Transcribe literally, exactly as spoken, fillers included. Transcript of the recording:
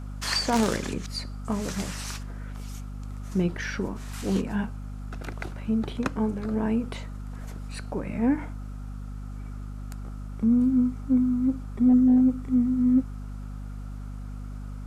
separates our. Make sure we are painting on the right square. Mm-hmm, mm-hmm.